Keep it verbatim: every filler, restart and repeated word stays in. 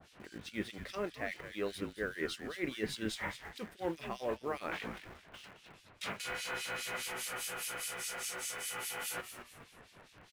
using contact fields of various radiuses to form the hollow grind.